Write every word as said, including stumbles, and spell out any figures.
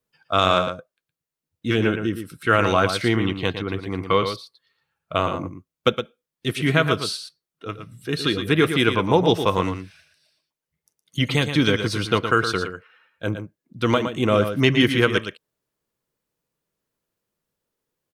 Uh, even if, if you're on a live stream and you can't do anything in post. Um, but, but if you have a, a basically a video feed of a mobile phone, you can't do that because there's no cursor. And there might, you know, maybe if you have the